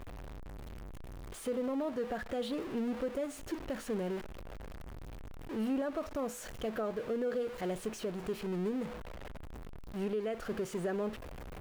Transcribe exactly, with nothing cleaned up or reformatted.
C'est le moment de partager une hypothèse toute personnelle. Vu l'importance qu'accorde Honoré à la sexualité féminine, vu les lettres que ses amants